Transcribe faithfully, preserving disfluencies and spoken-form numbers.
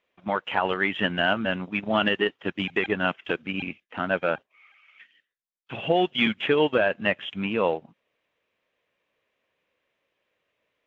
more calories in them, and we wanted it to be big enough to be kind of a to hold you till that next meal.